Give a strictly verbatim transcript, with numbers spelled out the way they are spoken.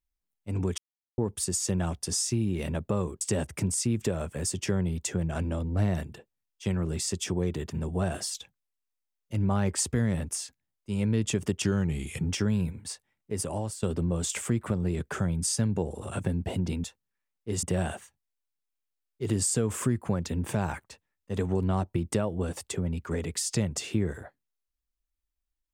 in which a corpse is sent out to sea in a boat, death conceived of as a journey to an unknown land, generally situated in the West. In my experience, the image of the journey in dreams is also the most frequently occurring symbol of impending is death. It is so frequent, in fact, that it will not be dealt with to any great extent here.